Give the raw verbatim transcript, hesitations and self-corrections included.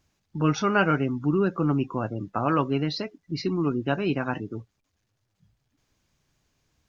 Bolsonaroren buru ekonomikoa den Paolo Guedesek disimulurik gabe iragarri du.